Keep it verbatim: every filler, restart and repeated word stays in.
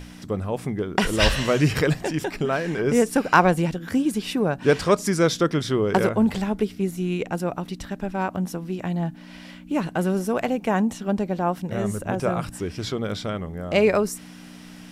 über den Haufen gelaufen, weil die relativ klein ist. So, aber sie hat riesig Schuhe. Ja, trotz dieser Stöckelschuhe. Also ja. unglaublich, wie sie also auf die Treppe war und so wie eine, ja, also so elegant runtergelaufen ja, ist. Mit Mitte also, achtzig, ist schon eine Erscheinung, ja. A O